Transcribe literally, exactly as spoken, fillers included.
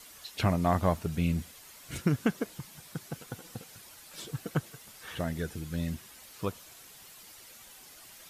Just trying to knock off the bean. Try and get to the bean. Flick.